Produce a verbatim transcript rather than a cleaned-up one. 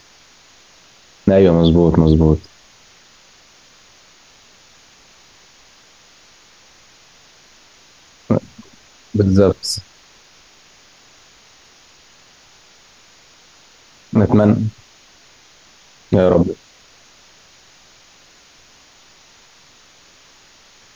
ايوه مظبوط مظبوط. بالظبط. نتمنى. يا رب.